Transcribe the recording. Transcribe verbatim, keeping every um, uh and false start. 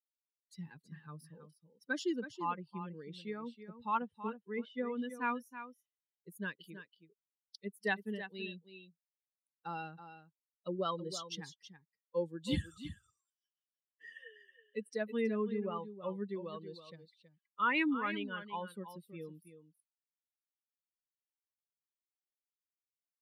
to have to household, especially the paw to human ratio. The paw to foot ratio in this house, it's not cute. It's not cute. It's definitely, it's definitely uh, a wellness, a wellness check. check. Overdue. Overdue. It's definitely it's an overdue, well, overdue, overdue, overdue wellness, wellness check. check. I am I running, am running on all on sorts, all of, sorts fumes. of fumes.